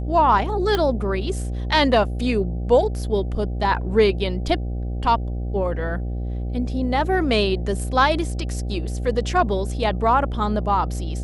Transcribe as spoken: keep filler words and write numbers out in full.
Why, a little grease and a few bolts will put that rig in tip-top order. And he never made the slightest excuse for the troubles he had brought upon the Bobbseys.